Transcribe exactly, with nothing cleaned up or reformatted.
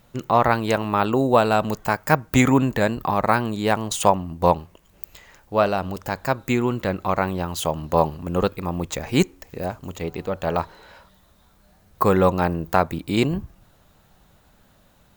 orang yang malu, wala mutakabbirun dan orang yang sombong. Wala mutakabbirun dan orang yang sombong. Menurut Imam Mujahid, ya, Mujahid itu adalah golongan tabi'in.